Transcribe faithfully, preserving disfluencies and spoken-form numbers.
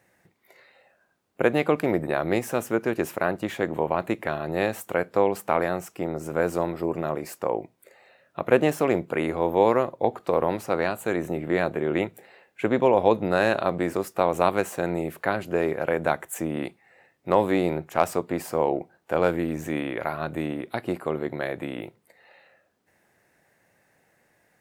Pred niekoľkými dňami sa svätý otec František vo Vatikáne stretol s talianskym zväzom žurnalistov a predniesol im príhovor, o ktorom sa viacerí z nich vyjadrili, že by bolo hodné, aby zostal zavesený v každej redakcii novín, časopisov, televízií, rádií, akýchkoľvek médií.